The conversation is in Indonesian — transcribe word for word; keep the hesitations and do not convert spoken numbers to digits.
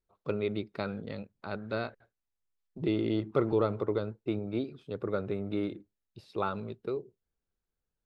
pendidikan yang ada di perguruan-perguruan tinggi, khususnya perguruan tinggi Islam itu